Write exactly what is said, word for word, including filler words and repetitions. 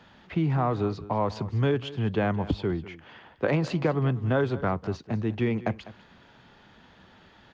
P houses are submerged in a dam of sewage. The A N C government knows about this, and they're doing absolutely